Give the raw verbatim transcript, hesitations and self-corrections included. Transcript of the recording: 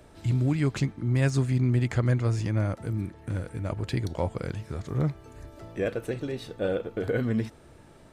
Immudio klingt mehr so wie ein Medikament, was ich in der, in, in der Apotheke brauche, ehrlich gesagt, oder? Ja, tatsächlich äh, hören wir nicht